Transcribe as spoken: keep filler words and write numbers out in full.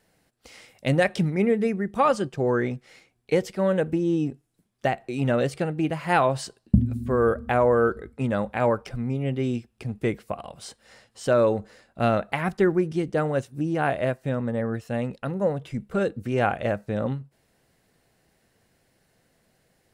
And that community repository, it's going to be that, you know, it's going to be the house for our, you know, our community config files. So uh, after we get done with V I F M and everything, I'm going to put V I F M